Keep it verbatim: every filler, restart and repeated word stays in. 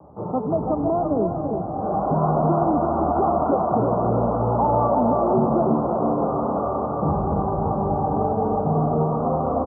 Let's make some money. Amazing.